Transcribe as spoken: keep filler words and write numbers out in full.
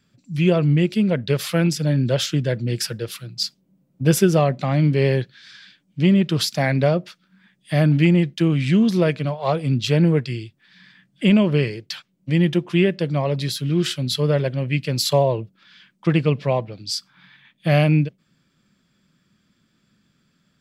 We are making a difference in an industry that makes a difference. This is our time where we need to stand up and we need to use like, you know, our ingenuity, innovate. We need to create technology solutions so that like, you know, we can solve critical problems. And